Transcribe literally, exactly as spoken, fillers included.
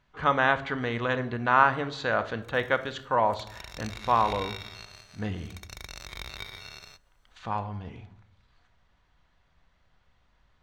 come after me, let him deny himself and take up his cross and follow me. Follow me.